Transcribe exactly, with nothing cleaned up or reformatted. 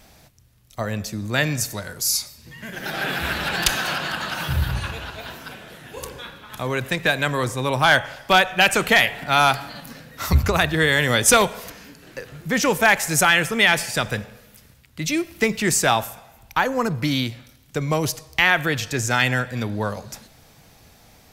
are into lens flares. I would think that number was a little higher, but that's okay. Uh, I'm glad you're here anyway. So, visual effects designers, let me ask you something. Did you think to yourself, I want to be the most average designer in the world?